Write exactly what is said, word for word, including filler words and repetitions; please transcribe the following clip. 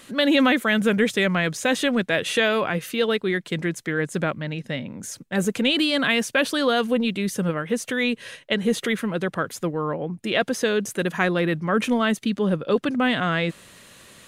Many of my friends understand my obsession with that show. I feel like we are kindred spirits about many things. As a Canadian, I especially love when you do some of our history and history from other parts of the world. The episodes that have highlighted marginalized people have opened my eyes.